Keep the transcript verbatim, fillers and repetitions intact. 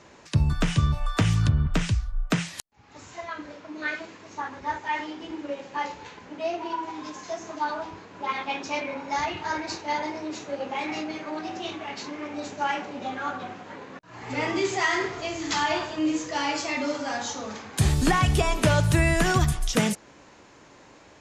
Assalamualaikum, I am Samada Farid grade five. Today we will discuss about plant and shadow. Light always travels in a straight line and may only change direction when destroyed with an object. When the sun is high in the sky, shadows are shown. Light can go through. Trans